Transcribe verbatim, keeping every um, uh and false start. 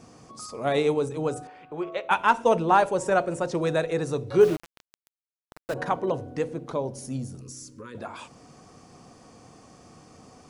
Right? It was, it was, it, I, I thought life was set up in such a way that it is a good, a couple of difficult seasons, right?